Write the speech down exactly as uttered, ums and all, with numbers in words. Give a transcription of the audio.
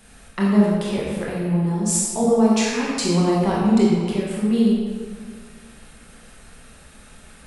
I never cared for anyone else, although I tried to when I thought you didn't care for me.